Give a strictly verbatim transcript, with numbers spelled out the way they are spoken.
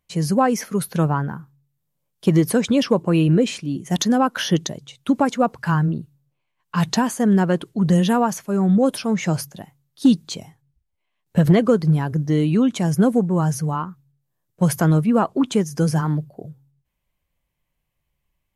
się zła i sfrustrowana. Kiedy coś nie szło po jej myśli, zaczynała krzyczeć, tupać łapkami, a czasem nawet uderzała swoją młodszą siostrę, Kicię. Pewnego dnia, gdy Julcia znowu była zła, postanowiła uciec do zamku.